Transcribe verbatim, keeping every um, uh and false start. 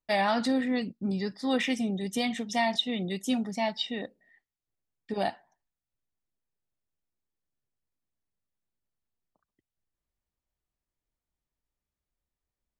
对，然后就是你就做事情你就坚持不下去，你就静不下去。对，